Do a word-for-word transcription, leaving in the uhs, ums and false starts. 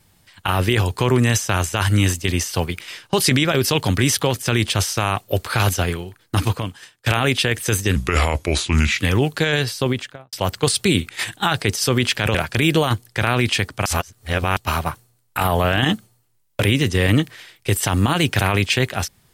a v jeho korune sa zahniezdili sovy. Hoci bývajú celkom blízko, celý čas sa obchádzajú. Napokon králiček cez deň behá po slnečnej lúke, sovička sladko spí. A keď sovička rozhrá krídla, králiček prasa spáva. Ale príde deň, keď sa malý králiček a